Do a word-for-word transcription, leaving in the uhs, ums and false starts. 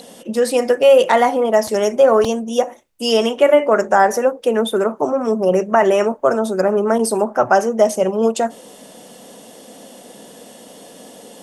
Yo siento que a las generaciones de hoy en día tienen que recordárselos que nosotros como mujeres valemos por nosotras mismas y somos capaces de hacer muchas